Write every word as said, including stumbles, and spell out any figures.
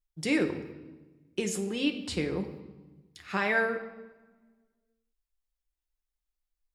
do is lead to higher